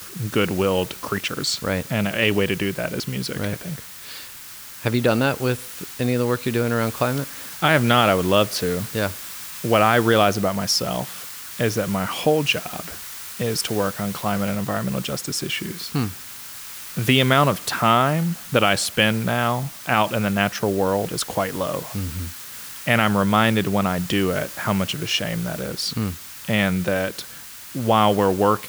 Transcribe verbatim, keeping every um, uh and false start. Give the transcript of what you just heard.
good-willed creatures. Right. And a way to do that is music, right. I think. Have you done that with any of the work you're doing around climate? I have not. I would love to. Yeah. What I realize about myself is that my whole job is to work on climate and environmental justice issues. Hmm. The amount of time that I spend now out in the natural world is quite low. Mm-hmm. And I'm reminded when I do it how much of a shame that is. Mm. And that while we're work,